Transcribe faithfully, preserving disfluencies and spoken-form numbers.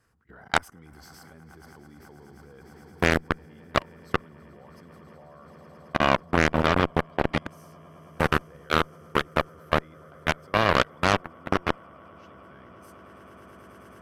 you're asking me to suspend disbelief a little bit. And,